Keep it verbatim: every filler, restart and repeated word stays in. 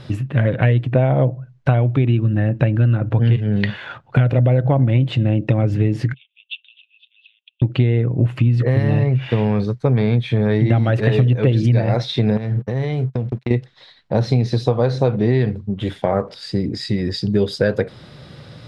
Isso tá- Aí que tá, tá o perigo, né? Tá enganado, porque Uhum. o cara trabalha com a mente, né? Então, às vezes, do que o físico, É, né? então, exatamente. Ainda Aí mais questão de é, é o T I, né? desgaste, né? É, então, porque assim, você só vai saber de fato se, se, se deu certo